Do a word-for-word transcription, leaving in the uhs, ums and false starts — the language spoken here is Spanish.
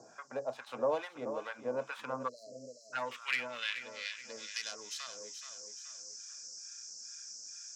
hacia el soldado del invierno, vendría depresionando la oscuridad de, de, de, de la luz.